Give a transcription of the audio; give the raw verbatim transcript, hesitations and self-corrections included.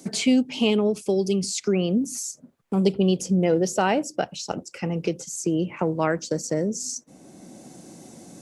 two panel folding screens. I don't think we need to know the size, but I just thought it's kind of good to see how large this is.